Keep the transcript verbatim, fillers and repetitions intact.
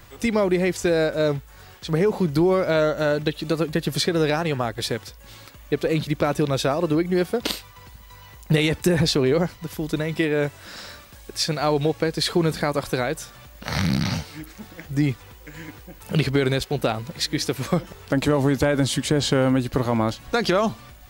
Timo die heeft uh, uh, zeg maar heel goed door uh, uh, dat, je, dat, dat je verschillende radiomakers hebt. Je hebt er eentje die praat heel nasaal, dat doe ik nu even. Nee, je hebt... Uh, sorry hoor, dat voelt in één keer... Uh, het is een oude mop, hè. Het is groen en het gaat achteruit. Die. En die gebeurde net spontaan. Excuus daarvoor. Dankjewel voor je tijd en succes uh, met je programma's. Dankjewel.